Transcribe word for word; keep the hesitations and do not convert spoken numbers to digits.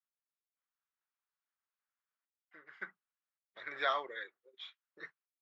يعني دي عورة يعني ماشي.